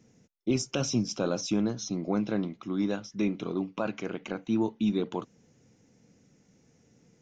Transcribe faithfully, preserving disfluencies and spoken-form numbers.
Estas instalaciones se encuentran incluidas dentro de un parque recreativo y deportivo.